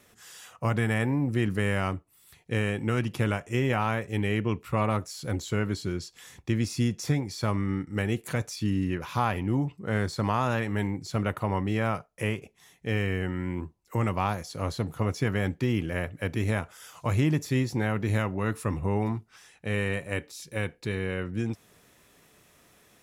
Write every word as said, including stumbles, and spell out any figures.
Og den anden vil være øh, noget, de kalder A I-enabled products and services. Det vil sige ting, som man ikke rigtig har endnu øh, så meget af, men som der kommer mere af øh, undervejs, og som kommer til at være en del af, af det her. Og hele tesen er jo det her work from home, øh, at, at øh, viden